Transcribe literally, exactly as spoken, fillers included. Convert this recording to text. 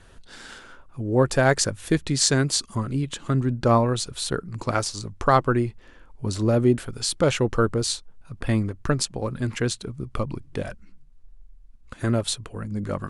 A war tax of fifty cents on each hundred dollars of certain classes of property was levied for the special purpose of paying the principal and interest of the public debt and of supporting the government.